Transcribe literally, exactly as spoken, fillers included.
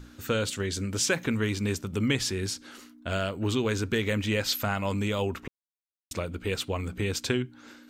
First reason. The second reason is that the missus uh, was always a big M G S fan on the old, like the P S one and the P S two.